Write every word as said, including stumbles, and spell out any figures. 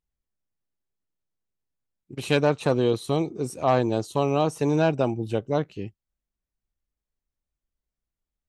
Bir şeyler çalıyorsun. Aynen. Sonra seni nereden bulacaklar ki?